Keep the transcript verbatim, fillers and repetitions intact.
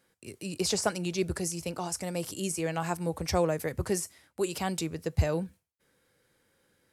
it's just something you do because you think, oh, it's going to make it easier and I'll have more control over it. Because what you can do with the pill